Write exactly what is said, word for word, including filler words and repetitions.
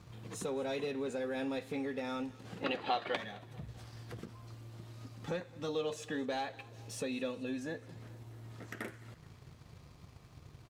So what I did was I ran my finger down and it popped right out. Put the little screw back so you don't lose it.